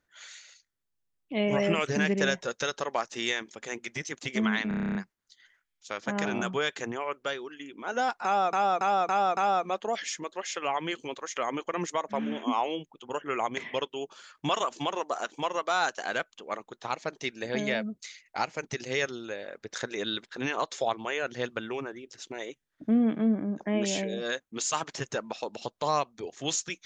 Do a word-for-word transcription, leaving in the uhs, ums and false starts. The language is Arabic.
نروح آه نقعد هناك اسكندرية. ثلاث ثلاث اربع ايام، فكان جدتي بتيجي معانا. امم. ففاكر ان اه. ابويا كان يقعد بقى يقول لي ما لا آه آه آه آه آه ما تروحش ما تروحش للعميق وما تروحش للعميق، وانا مش بعرف أمو- اعوم، كنت بروح للعميق برضو. مره في مره بقى في مره بقى اتقلبت، وانا كنت عارفه انت اللي هي، اه. عارفه انت اللي هي اللي بتخلي اللي بتخليني اطفو على الميه، اللي هي البالونه دي اللي اسمها ايه، امم. أمم، ايوه، مش ايوه. آه، مش صاحبة الت- بح- بحطها ب- في وسطي.